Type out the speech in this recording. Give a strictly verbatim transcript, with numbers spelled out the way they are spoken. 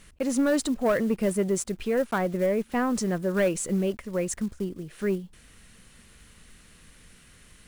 It is most important because it is to purify the very fountain of the race and make the race completely free.